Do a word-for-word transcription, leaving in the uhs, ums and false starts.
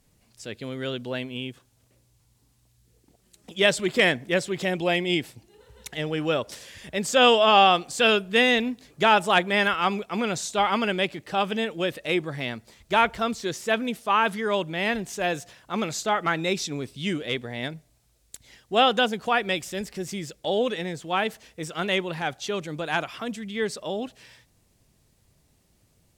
So can we really blame Eve? Yes, we can. Yes, we can blame Eve. And we will. And so um, so then God's like, man, I'm I'm going to start, I'm going to make a covenant with Abraham. God comes to a seventy-five-year-old man and says, I'm going to start my nation with you, Abraham. Well, it doesn't quite make sense because he's old and his wife is unable to have children. But at one hundred years old,